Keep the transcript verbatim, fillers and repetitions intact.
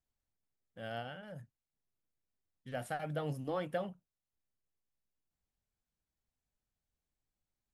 Ah, já sabe dar uns nó, então?